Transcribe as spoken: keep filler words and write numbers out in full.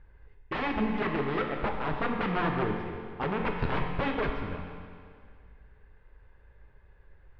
এই দুইটা গেলে একটা আশঙ্কা মনে পড়েছে, আমি এটা ছাড়তেই পারছি না।